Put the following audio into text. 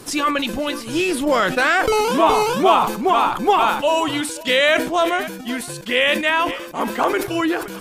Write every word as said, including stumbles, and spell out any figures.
See how many points he's worth, huh? Mark, Mark, Mark, Mark. Oh, you scared, plumber? You scared now? I'm coming for you.